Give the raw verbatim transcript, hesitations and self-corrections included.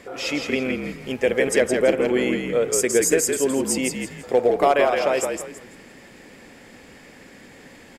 Și prin intervenția guvernului se găsesc soluții, provocarea așa este.